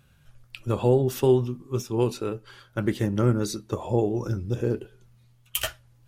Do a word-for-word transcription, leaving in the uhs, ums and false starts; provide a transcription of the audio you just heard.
The hole filled with water and became known as the "hole in the head".